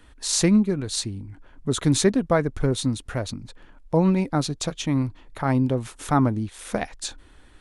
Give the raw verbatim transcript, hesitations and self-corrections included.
singular scene was considered by the persons present only as a touching kind of family fete.